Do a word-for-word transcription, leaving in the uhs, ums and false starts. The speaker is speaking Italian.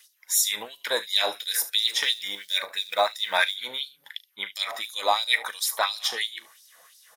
Si nutre di altre specie di invertebrati marini, in particolare crostacei,